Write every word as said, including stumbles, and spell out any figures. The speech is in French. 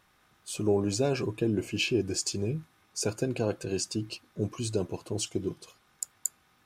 Selon l'usage auquel le fichier est destiné, certaines caractéristiques ont plus d'importance que d'autres.